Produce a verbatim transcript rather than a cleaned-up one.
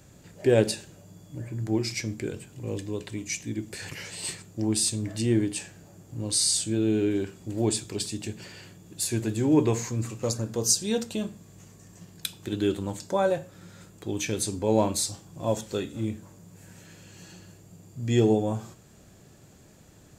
пять. Ну, тут больше, чем пять. Раз, два, три, четыре, пять, восемь, девять. У нас восемь, простите, светодиодов инфракрасной подсветки. Передает она в пале. Получается баланс авто и белого.